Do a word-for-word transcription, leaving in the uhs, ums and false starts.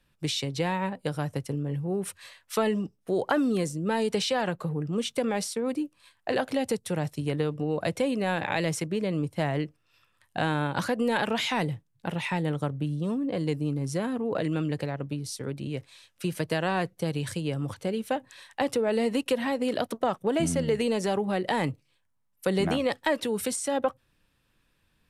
بالشجاعة، إغاثة الملهوف. وأميز ما يتشاركه المجتمع السعودي الأكلات التراثية. لو أتينا على سبيل المثال أخذنا الرحالة الرحالة الغربيون الذين زاروا المملكة العربية السعودية في فترات تاريخية مختلفة أتوا على ذكر هذه الأطباق، وليس م. الذين زاروها الآن. فالذين نعم. أتوا في السابق